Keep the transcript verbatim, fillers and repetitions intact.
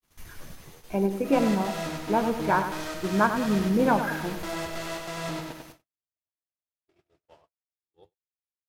Elle est également l'avocate de Marine Mélenchon.